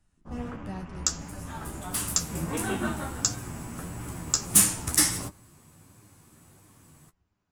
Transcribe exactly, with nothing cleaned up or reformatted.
or badly off.